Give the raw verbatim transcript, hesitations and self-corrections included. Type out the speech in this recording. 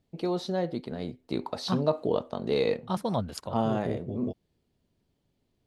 勉強しないといけないっていうか、進あ、学校だったんで、あ、そうなんですか。ほうはい。ほうほうほう。